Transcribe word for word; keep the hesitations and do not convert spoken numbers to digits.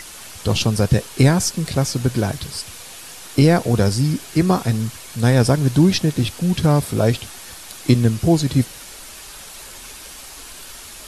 doch schon seit der ersten Klasse begleitest, er oder sie immer ein, naja, sagen wir durchschnittlich guter, vielleicht in einem positiv